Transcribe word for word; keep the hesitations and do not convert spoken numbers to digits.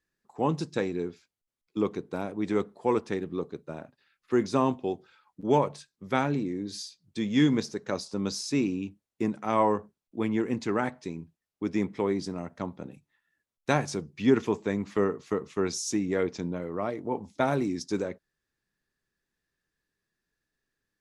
quantitative look at that. We do a qualitative look at that. For example, what values do you, Mister Customer, see in our, when you're interacting with the employees in our company? That's a beautiful thing for, for, for a C E O to know, right? What values do that